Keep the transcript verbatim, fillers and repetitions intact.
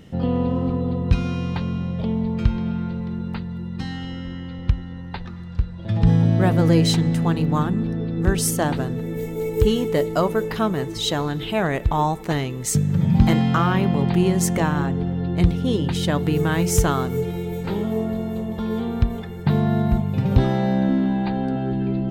Revelation twenty-one, verse seven. He that overcometh shall inherit all things, and I will be his God, and he shall be my son.